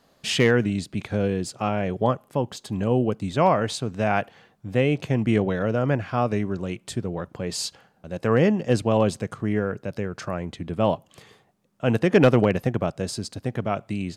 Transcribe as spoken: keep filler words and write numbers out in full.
share these because I want folks to know what these are so that they can be aware of them and how they relate to the workplace that they're in, as well as the career that they're trying to develop. And I think another way to think about this is to think about these